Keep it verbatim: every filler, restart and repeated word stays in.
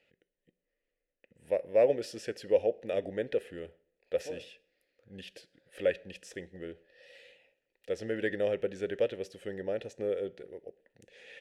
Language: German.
wa- warum ist das jetzt überhaupt ein Argument dafür, dass Voll. ich nicht, vielleicht nichts trinken will? Da sind wir wieder genau halt bei dieser Debatte, was du vorhin gemeint hast. Ne?